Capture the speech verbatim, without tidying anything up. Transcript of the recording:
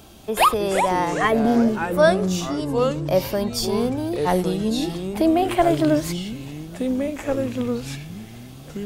Esse era Aline. Fantine. É Fantine. Aline. Tem bem cara de Lucy. Tem bem cara de Lucy.